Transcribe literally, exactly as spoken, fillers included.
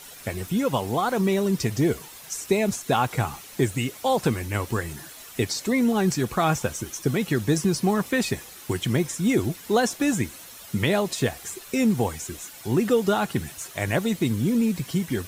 And if you have a lot of mailing to do, Stamps dot com is the ultimate no-brainer. It streamlines your processes to make your business more efficient, which makes you less busy. Mail checks, invoices, legal documents, and everything you need to keep your